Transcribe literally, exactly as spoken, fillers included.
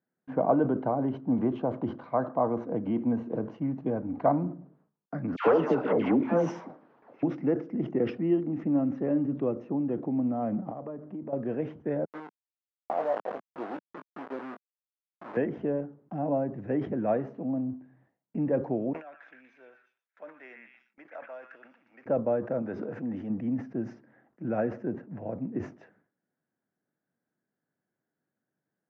für alle Beteiligten wirtschaftlich tragbares Ergebnis erzielt werden kann. Ein solches Ergebnis muss letztlich der schwierigen finanziellen Situation der kommunalen Arbeitgeber gerecht werden, aber auch berücksichtigen, welche Arbeit, welche Leistungen in der Corona-Krise von den Mitarbeiterinnen und Mitarbeitern des öffentlichen Dienstes geleistet worden ist.